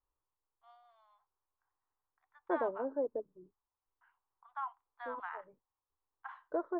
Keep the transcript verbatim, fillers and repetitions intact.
อืมก็จะเจแต่ตองอแบบไม่เคยเจอคุณต้องเจอหมา ก็เคย